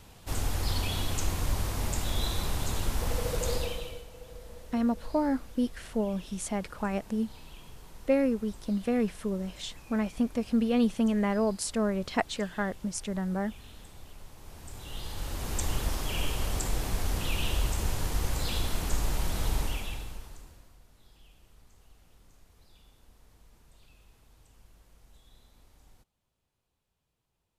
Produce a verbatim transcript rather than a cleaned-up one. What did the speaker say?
I am a poor, weak fool, he said quietly. Very weak and very foolish, when I think there can be anything in that old story to touch your heart, Mister Dunbar.